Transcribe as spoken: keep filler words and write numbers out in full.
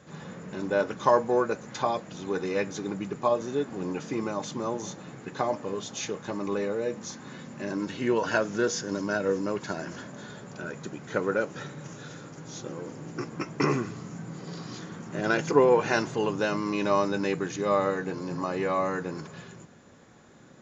And uh, the cardboard at the top is where the eggs are going to be deposited. When the female smells the compost, she'll come and lay her eggs, and he will have this in a matter of no time. I like to be covered up, so and I throw a handful of them, you know, in the neighbor's yard and in my yard, and